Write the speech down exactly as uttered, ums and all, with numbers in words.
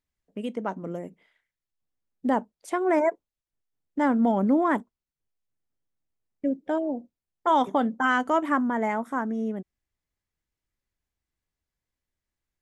นิติบัตรหมดเลย แบบช่างเล็บแบบหมอนวดติวเตอร์ต่อขนตาก็ทำมาแล้วค่ะมีเหมือน